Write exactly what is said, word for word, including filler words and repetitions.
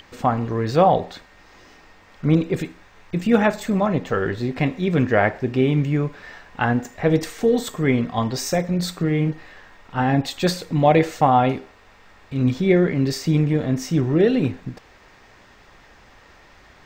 final result. I mean, if if you have two monitors, you can even drag the game view and have it full screen on the second screen and just modify in here in the scene view and see really